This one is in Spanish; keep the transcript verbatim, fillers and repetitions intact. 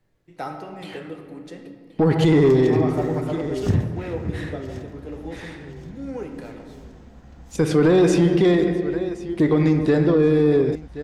Y tanto Nintendo escuche, va a Porque bajar, bajar los precios de los juegos principalmente, porque los juegos son muy caros. se suele decir que, que con Nintendo es